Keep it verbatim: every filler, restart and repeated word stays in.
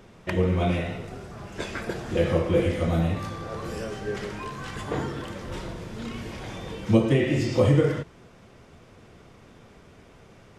মানে লেখক লেখিকা মানে মতে কিছু কহিবা